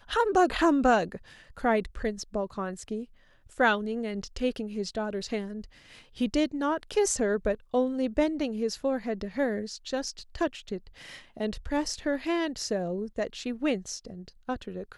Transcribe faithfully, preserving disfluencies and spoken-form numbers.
"Humbug, humbug!" cried Prince Bolkónski, frowning and taking his daughter's hand. He did not kiss her, but only bending his forehead to hers, just touched it and pressed her hand so that she winced and uttered a